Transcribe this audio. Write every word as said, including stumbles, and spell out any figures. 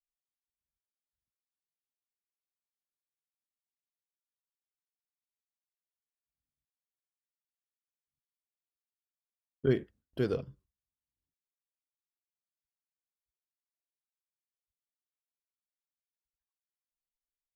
对，对的。